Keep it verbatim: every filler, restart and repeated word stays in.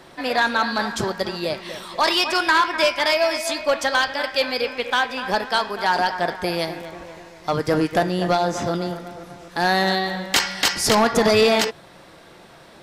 मेरा नाम मन चौधरी है और ये जो नाव देख रहे हो इसी को चला करके मेरे पिताजी घर का गुजारा करते हैं। अब जब इतनी बात सुनी सोच रहे हैं